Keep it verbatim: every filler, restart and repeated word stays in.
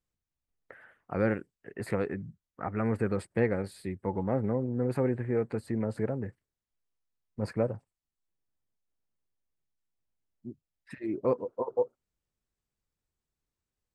A ver, es que eh, hablamos de dos pegas y poco más, ¿no? ¿No me habría decidido otra así más grande, más clara? Sí, o, o- o-